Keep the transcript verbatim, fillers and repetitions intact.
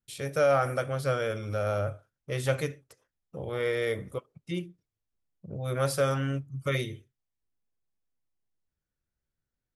الشتاء عندك مثلا ال- الجاكيت وجوتي ومثلا كوفية.